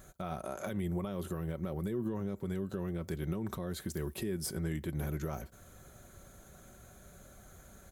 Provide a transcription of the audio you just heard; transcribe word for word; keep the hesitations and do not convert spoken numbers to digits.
Uh, I mean, when I was growing up, not when they were growing up. When they were growing up, they didn't own cars because they were kids and they didn't know how to drive.